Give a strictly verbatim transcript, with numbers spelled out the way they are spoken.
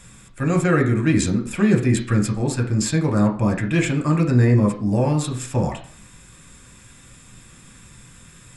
For no very good reason, three of these principles have been singled out by tradition under the name of laws of thought.